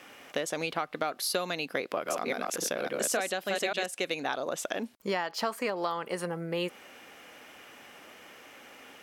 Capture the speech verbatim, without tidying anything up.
this, and we talked about so many great books oh, on that episode. So I definitely suggest giving that a listen. Yeah, Chelsea Alone is an amazing